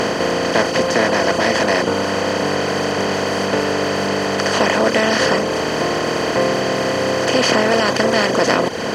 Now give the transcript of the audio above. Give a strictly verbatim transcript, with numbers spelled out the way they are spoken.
รับพิจารณาและให้คะแนนขอโทษด้วยนะคะที่ใช้เวลาตั้งนานกว่าจะ